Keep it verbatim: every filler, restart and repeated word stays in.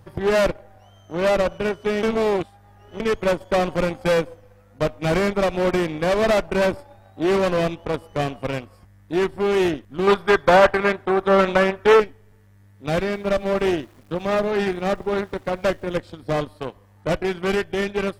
Here we are addressing news in the press conferences, but Narendra Modi never addressed even one press conference. If we lose the battle in two thousand nineteen, Narendra Modi tomorrow he is not going to conduct elections also. That is very dangerous